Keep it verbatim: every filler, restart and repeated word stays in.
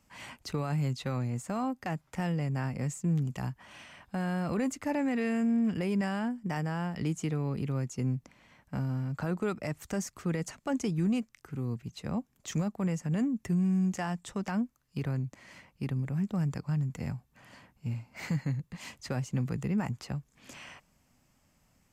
좋아해줘에서 까탈레나였습니다. 어, 오렌지 카라멜은 레이나, 나나, 리지로 이루어진 어, 걸그룹 애프터스쿨의 첫 번째 유닛 그룹이죠. 중화권에서는 등자 초당 이런 이름으로 활동한다고 하는데요. 예, 좋아하시는 분들이 많죠.